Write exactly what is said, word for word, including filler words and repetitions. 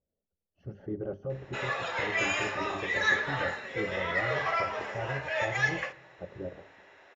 Sus fibras ópticas están completamente protegidas y rodeadas por pesados cables a tierra.